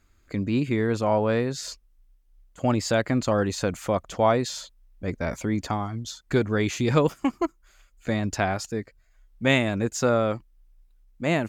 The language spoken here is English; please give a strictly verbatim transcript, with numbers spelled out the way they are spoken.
Can be here as always. twenty seconds, already said fuck twice. Make that three times. Good ratio. Fantastic. Man, it's a... Uh, man,